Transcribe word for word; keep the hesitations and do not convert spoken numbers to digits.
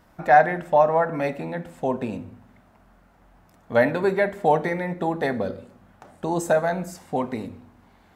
carried forward, making it fourteen. When do we get fourteen in two table? two sevens, fourteen.